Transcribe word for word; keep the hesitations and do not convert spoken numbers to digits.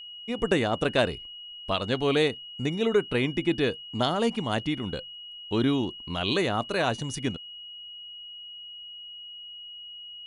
പ്രിയപ്പെട്ട യാത്രക്കാരെ, പറഞ്ഞ പോലെ നിങ്ങളുടെ ട്രെയിൻ ടിക്കറ്റ് നാളേക്ക് മാറ്റിയിട്ടുണ്ട്. ഒരു നല്ല യാത്ര ആശംസിക്കുന്നു.